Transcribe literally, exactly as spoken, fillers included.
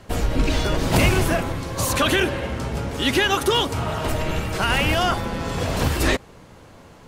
仕掛ける。行けノクト。はいよ。